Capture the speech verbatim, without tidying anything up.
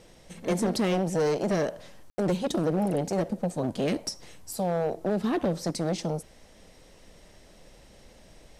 And sometimes uh, either in the heat of the moment, either people forget. So we've heard of situations